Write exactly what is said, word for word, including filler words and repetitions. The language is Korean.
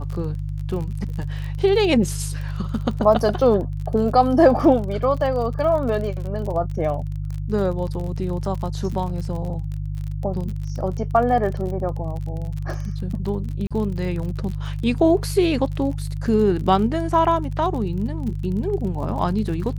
그 좀 힐링이 됐어요. 맞아, 좀 공감되고 위로되고 그런 면이 있는 것 같아요. 네, 맞아. 어디 여자가 주방에서 어, 넌, 어디 빨래를 돌리려고 하고. 넌 이건 내 용돈. 이거 혹시 이것도 혹시 그 만든 사람이 따로 있는 있는 건가요? 아니죠. 이것도